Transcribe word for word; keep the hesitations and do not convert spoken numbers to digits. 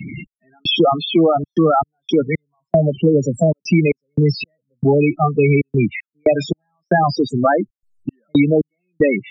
And I'm sure, I'm sure, I'm sure, I'm not sure if any of my former players or former teammates in this chat, but boy, they, um, they hate me. We had a surround sound system, right? Yeah. You know, game day.